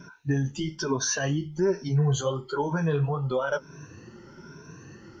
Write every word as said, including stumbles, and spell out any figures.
del titolo Said in uso altrove nel mondo arabo.